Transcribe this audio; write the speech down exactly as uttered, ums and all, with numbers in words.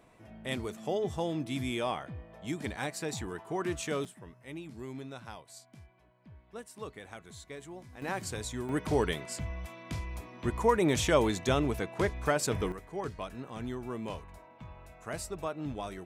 And with Whole Home D V R, you can access your recorded shows from any room in the house. Let's look at how to schedule and access your recordings. Recording a show is done with a quick press of the record button on your remote. Press the button while you're